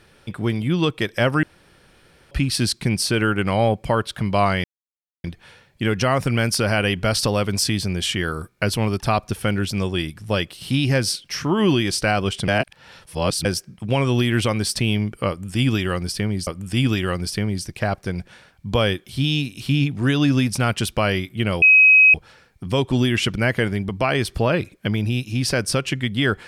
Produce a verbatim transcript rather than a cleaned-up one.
When you look at every pieces considered and all parts combined, you know, Jonathan Mensah had a best eleven season this year as one of the top defenders in the league. Like, he has truly established him as one of the leaders on this team, uh, the leader on this team. He's the leader on this team. He's the captain, but he he really leads not just by, you know, vocal leadership and that kind of thing, but by his play. I mean, he he's had such a good year.